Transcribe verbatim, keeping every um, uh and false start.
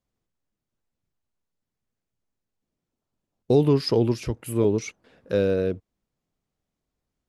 Olur, olur çok güzel olur. Ee,